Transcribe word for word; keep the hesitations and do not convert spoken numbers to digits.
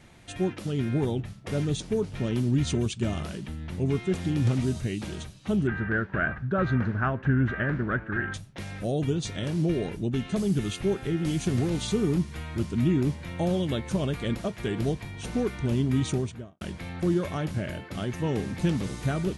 Sport Plane World than the Sport Plane Resource Guide. Over fifteen hundred pages, hundreds of aircraft, dozens of how-tos and directories. All this and more will be coming to the Sport Aviation World soon with the new, all-electronic and updatable Sport Plane Resource Guide for your iPad, iPhone, Kindle, tablet,